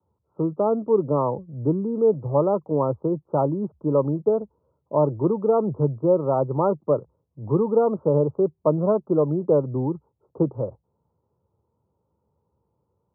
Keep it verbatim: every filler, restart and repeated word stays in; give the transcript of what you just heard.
सुल्तानपुर गांव दिल्ली में धौला कुआं से चालीस किलोमीटर और गुरुग्राम झज्जर राजमार्ग पर गुरुग्राम शहर से पंद्रह किलोमीटर दूर स्थित है।